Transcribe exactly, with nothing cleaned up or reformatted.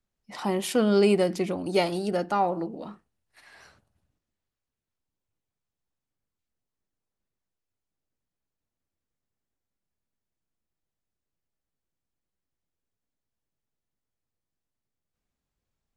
很顺利的这种演艺的道路啊。